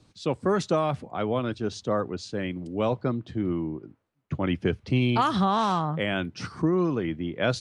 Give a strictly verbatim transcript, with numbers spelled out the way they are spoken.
So first off, I want to just start with saying welcome to twenty fifteen. Uh-huh. And truly, the